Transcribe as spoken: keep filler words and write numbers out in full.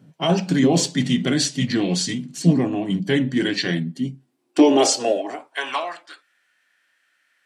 Altri ospiti prestigiosi furono in tempi recenti Thomas More e Lord